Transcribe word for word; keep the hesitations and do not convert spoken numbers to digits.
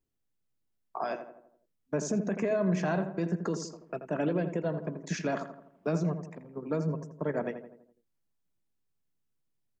آه، بس انت كده مش عارف بقية القصة، فانت غالبا كده ما كملتش الاخر، لازم تكمله، لازم تتفرج عليه.